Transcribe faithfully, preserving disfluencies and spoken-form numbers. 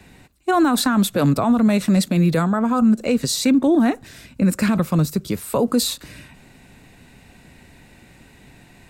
Heel nauw samenspel met andere mechanismen in die darm, maar we houden het even simpel, hè, in het kader van een stukje focus.